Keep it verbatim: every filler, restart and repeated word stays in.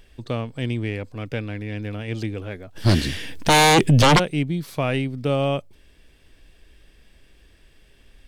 ਤਾਂ ਐਨੀਵੇ ਆਪਣਾ ten ninety nine ਦੇਣਾ ਇਲੀਗਲ ਹੈਗਾ। ਤੇ ਜਿਹੜਾ ਏ ਬੀ ਫਾਈਵ ਦਾ